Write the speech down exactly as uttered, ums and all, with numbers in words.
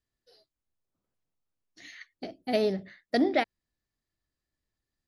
Ê, tính ra